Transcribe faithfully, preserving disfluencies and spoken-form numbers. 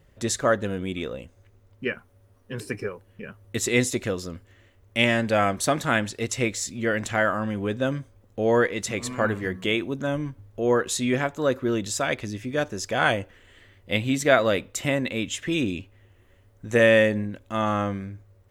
discard them immediately. Yeah. Insta-kill. Yeah. It's insta-kills them. And um, sometimes it takes your entire army with them, or it takes mm. part of your gate with them. Or so you have to like really decide, because if you got this guy and he's got like ten H P, then um,